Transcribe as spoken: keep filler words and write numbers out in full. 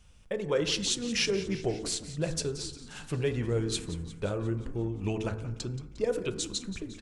Anyway, she soon showed me books, letters from Lady Rose, from Dalrymple, Lord Lackington. The evidence was complete.